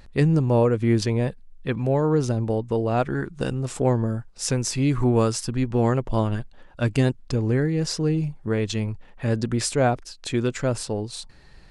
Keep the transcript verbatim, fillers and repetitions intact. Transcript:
In the mode of using it, it more resembled the latter than the former, since he who was to be borne upon it, again deliriously raging, had to be strapped to the trestles.